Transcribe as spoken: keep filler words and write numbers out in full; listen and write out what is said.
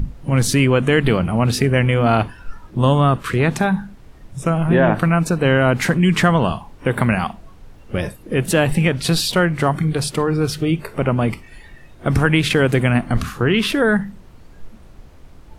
I want to see what they're doing. I want to see their new uh, Loma Prieta. Is that how yeah. you pronounce it? Their uh, tr- new tremolo they're coming out with. It's I think it just started dropping to stores this week, but I'm like, I'm pretty sure they're gonna. I'm pretty sure